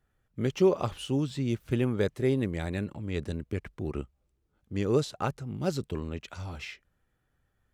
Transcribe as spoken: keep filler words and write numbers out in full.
مےٚ چھ افسوس ز یہ فلم ویترٲوِ نہٕ میانین امیدن پیٹھ پورٕ۔ مےٚ ٲس اتھ مزٕ تُلنٕچ آش۔